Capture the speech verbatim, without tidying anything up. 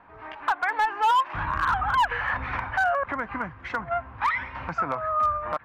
I burned myself. Come here, come here, show me. Let's look.